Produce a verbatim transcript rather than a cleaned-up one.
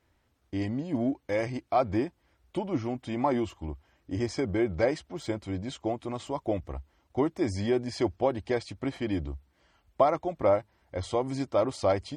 M U R A D, tudo junto em maiúsculo, e receber dez por cento de desconto na sua compra, cortesia de seu podcast preferido. Para comprar, é só visitar o site